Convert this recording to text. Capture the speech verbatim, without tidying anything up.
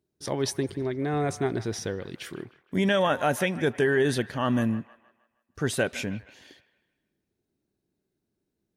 was always thinking like, no, that's not necessarily true. Well, you know, I, I think that there is a common perception